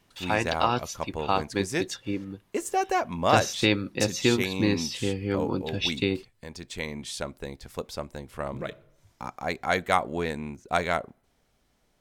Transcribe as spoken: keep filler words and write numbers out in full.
squeeze out a couple of wins. Because it's, it's not that much to change a, a week and to change something, to flip something from. Right. I, I got wins. I got